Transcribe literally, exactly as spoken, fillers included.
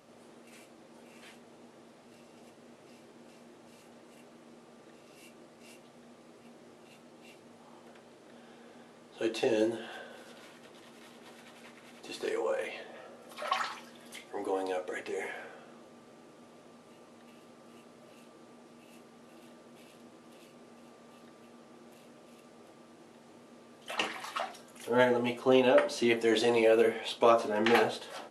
So I tend to stay away from going up right there. Alright, let me clean up and see if there's any other spots that I missed.